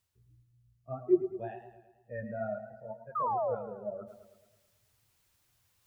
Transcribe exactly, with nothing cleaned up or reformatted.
Uh, it was wet, and uh, it's all, it's all rather large.